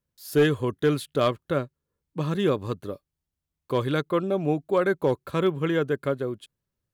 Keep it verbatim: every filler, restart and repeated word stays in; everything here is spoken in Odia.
ସେ ହୋଟେଲ ଷ୍ଟାଫ୍‌ଟା ଭାରି ଅଭଦ୍ର । କହିଲା କ'ଣ ନା ମୁଁ କୁଆଡ଼େ କଖାରୁ ଭଳିଆ ଦେଖାଯାଉଚି ।